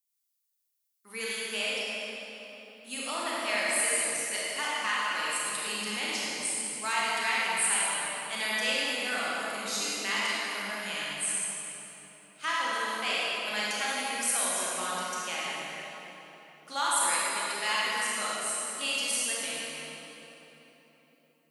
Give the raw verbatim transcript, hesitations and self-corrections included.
Really, kid? You own a pair of scissors that cut pathways between dimensions, ride a dragon cycle, and are dating a girl who can shoot magic from her hands. Have a little faith when I tell you your souls are bonded together. Glossary looked back at his books, pages flipping.